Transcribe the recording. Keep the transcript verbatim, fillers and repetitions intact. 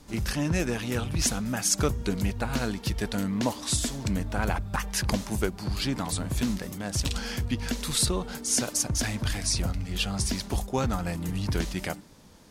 et traînait derrière lui sa mascotte de métal qui était un morceau de métal à pattes qu'on pouvait bouger dans un film d'animation. Puis tout ça, ça, ça, ça impressionne. Les gens se disent, pourquoi dans la nuit t'as été capable